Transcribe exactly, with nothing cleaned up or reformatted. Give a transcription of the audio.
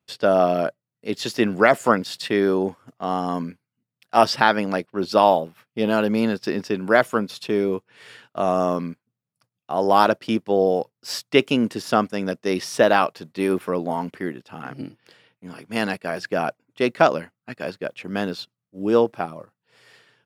just, uh, it's just in reference to um, us having like resolve. You know what I mean? It's it's in reference to um, a lot of people sticking to something that they set out to do for a long period of time. Mm-hmm. You're like, man, that guy's got Jay Cutler. That guy's got tremendous willpower.